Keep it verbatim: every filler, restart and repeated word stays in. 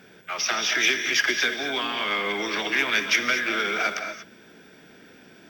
Alors c'est un sujet plus que tabou, hein. Euh, aujourd'hui on a du mal de, à